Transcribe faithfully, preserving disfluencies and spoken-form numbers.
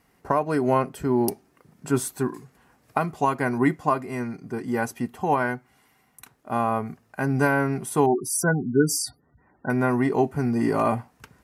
probably want to just to unplug and replug in the E S P toy, um, and then so send this and then reopen the uh,